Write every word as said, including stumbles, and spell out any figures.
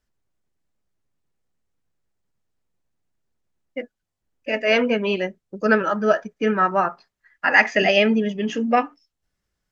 كانت أيام جميلة وكنا بنقضي وقت كتير مع بعض، على عكس الأيام دي مش بنشوف بعض.